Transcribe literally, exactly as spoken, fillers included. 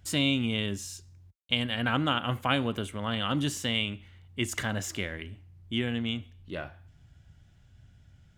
saying is, and, and I'm not, I'm fine with us relying on, I'm just saying it's kind of scary. You know what I mean? Yeah.